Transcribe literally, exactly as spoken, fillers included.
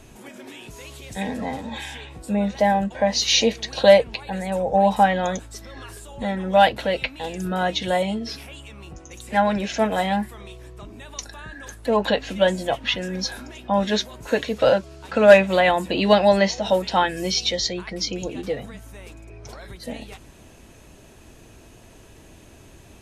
and then move down, press shift click and they will all highlight, then right click and merge layers. Now on your front layer, double click for blending options. I'll just quickly put a colour overlay on, but you won't want this the whole time. This is just so you can see what you're doing. So